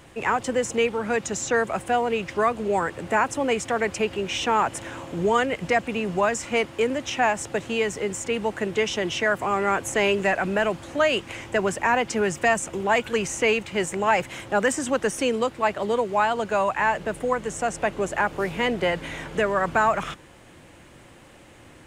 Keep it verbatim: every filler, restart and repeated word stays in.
out to this neighborhood to serve a felony drug warrant. That's when they started taking shots. One deputy was hit in the chest, but he is in stable condition. Sheriff Arnott saying that a metal plate that was added to his vest likely saved his life. Now, this is what the scene looked like a little while ago at, before the suspect was apprehended. There were about